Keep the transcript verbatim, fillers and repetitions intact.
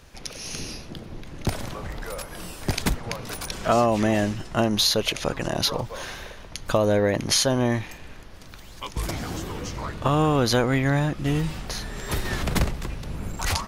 Oh man, I'm such a fucking asshole. Call that right in the center. Oh, is that where you're at, dude?